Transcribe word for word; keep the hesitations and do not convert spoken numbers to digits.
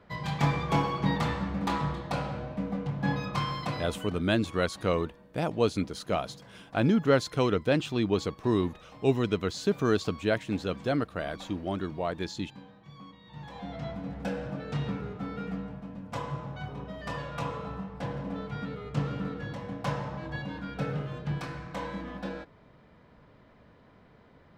As for the men's dress code, that wasn't discussed. A new dress code eventually was approved over the vociferous objections of Democrats who wondered why this issue.